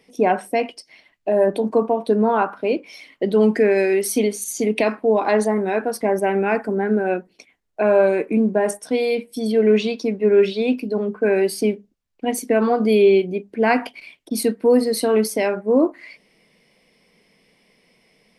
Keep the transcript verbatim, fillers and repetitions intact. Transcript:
qui affectent euh, ton comportement après. Donc, euh, c'est, le- c'est le cas pour Alzheimer, parce qu'Alzheimer est quand même euh, euh, une base très physiologique et biologique. Donc, euh, c'est principalement des, des plaques qui se posent sur le cerveau.